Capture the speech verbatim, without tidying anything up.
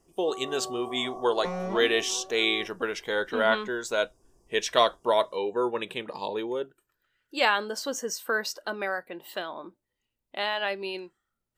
people in this movie were like British stage or British character mm-hmm. actors that Hitchcock brought over when he came to Hollywood. Yeah, and this was his first American film. And I mean,